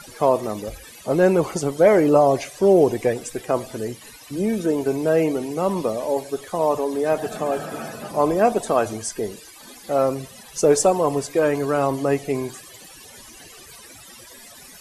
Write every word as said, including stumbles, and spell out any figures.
card number. And then there was a very large fraud against the company using the name and number of the card on the, advertise on the advertising scheme. Um, so someone was going around making